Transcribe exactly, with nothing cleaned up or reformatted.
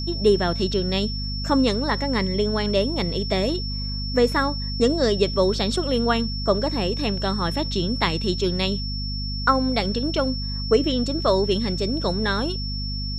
đi vào thị trường này. Không những là các ngành liên quan đến ngành y tế. Về sau, những người dịch vụ sản xuất liên quan cũng có thể thêm cơ hội phát triển tại thị trường này. Ông Đặng Trấn Trung, Ủy viên Chính phủ Viện Hành Chính cũng nói,